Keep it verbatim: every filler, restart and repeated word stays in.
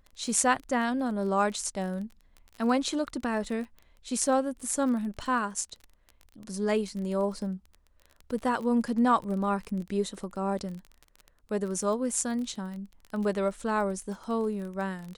She sat down on a large stone, and when she looked about her, she saw that the summer had passed. It was late in the autumn, but that one could not remark in the beautiful garden, where there was always sunshine, and where there were flowers the whole year round.